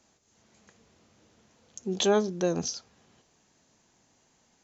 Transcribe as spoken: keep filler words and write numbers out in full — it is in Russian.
джаз денс